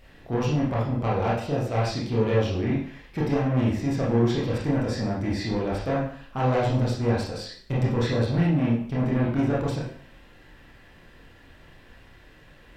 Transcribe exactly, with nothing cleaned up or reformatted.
κόσμο, υπάρχουν παλάτια, δάση και ωραία ζωή, και ότι αν μοιηθεί θα μπορούσε και αυτή να τα συναντήσει όλα αυτά, αλλάζοντας διάσταση. Εντυπωσιασμένοι και με την ελπίδα πως θα